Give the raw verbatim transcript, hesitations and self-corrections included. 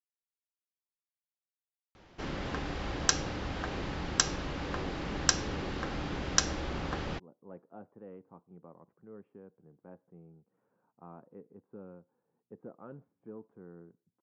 Like us today, talking about entrepreneurship and investing, uh, it, it's a it's an unfiltered